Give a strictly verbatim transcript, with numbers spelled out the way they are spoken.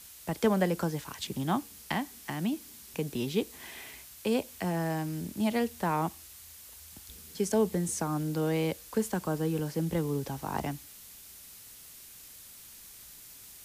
partiamo dalle cose facili, no? Eh, Amy? Che dici? E ehm, in realtà ci stavo pensando e questa cosa io l'ho sempre voluta fare.